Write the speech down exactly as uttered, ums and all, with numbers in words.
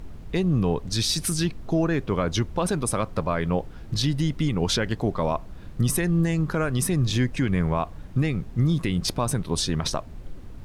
円の実質実行レートが じゅっパーセント 下がった場合の ジーディーピー の押し上げ効果はにせんねんからにせんじゅうきゅうねんは年 にてんいちパーセント としていました。